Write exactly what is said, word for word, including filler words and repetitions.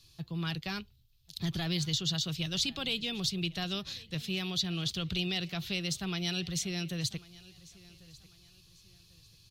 la comarca a través de sus asociados. Y por ello hemos invitado, decíamos, a nuestro primer café de esta mañana el presidente de este